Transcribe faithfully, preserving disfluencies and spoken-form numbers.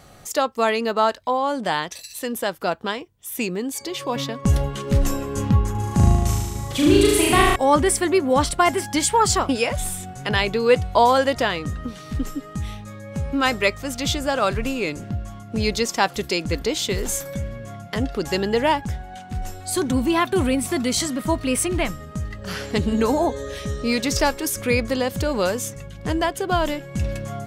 Stop worrying about all that since I've got my Siemens dishwasher. You need to say that all this will be washed by this dishwasher? Yes, and I do it all the time. My breakfast dishes are already in. You just have to take the dishes and put them in the rack. So do we have to rinse the dishes before placing them? No, you just have to scrape the leftovers and that's about it.